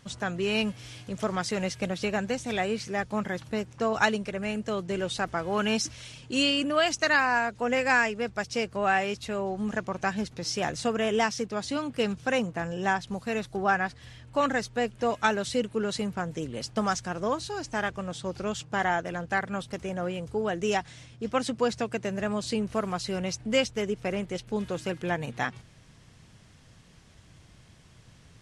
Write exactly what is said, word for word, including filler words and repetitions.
También informaciones que nos llegan desde la isla con respecto al incremento de los apagones, y nuestra colega Ivette Pacheco ha hecho un reportaje especial sobre la situación que enfrentan las mujeres cubanas con respecto a los círculos infantiles. Tomás Cardoso estará con nosotros para adelantarnos qué tiene hoy en Cuba al día, y por supuesto que tendremos informaciones desde diferentes puntos del planeta.